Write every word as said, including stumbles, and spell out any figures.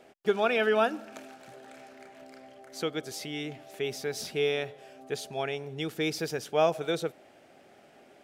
Good morning, everyone. So good to see faces here this morning, new faces as well. For those of